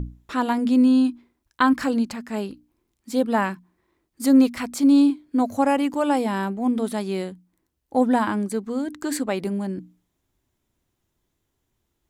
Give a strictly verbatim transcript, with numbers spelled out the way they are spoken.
फालांगिनि आंखालनि थाखाय जेब्ला जोंनि खाथिनि नखरारि गलाया बन्द जायो, अब्ला आं जोबोद गोसो बायदोंमोन।